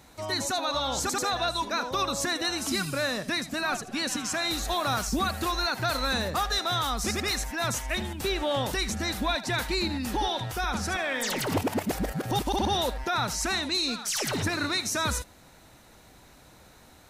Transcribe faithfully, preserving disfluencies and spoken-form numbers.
Este sábado, sábado catorce de diciembre, desde las dieciséis horas, cuatro de la tarde. Además, mezclas en vivo desde Guayaquil, J C. J C Mix, cervezas